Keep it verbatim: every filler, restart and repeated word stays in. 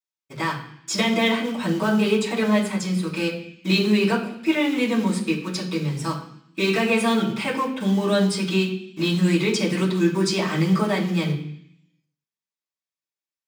게다가 지난달 한 관광객이 촬영한 사진 속에 린후이가 코피를 흘리는 모습이 포착되면서 일각에선 태국 동물원 측이 린후이를 제대로 돌보지 않은 것 아니냐는